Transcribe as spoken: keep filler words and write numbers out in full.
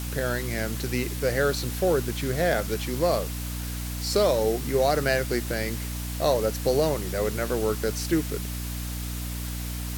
comparing him to the, the Harrison Ford that you have, that you love. So you automatically think, oh, that's baloney, that would never work, that's stupid.